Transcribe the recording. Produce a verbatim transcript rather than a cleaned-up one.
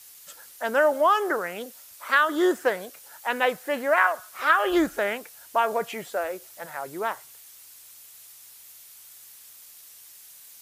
And they're wondering how you think, and they figure out how you think by what you say and how you act.